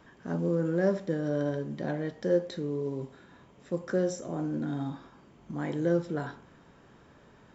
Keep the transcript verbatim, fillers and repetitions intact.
I would love the director to focus on err my love lah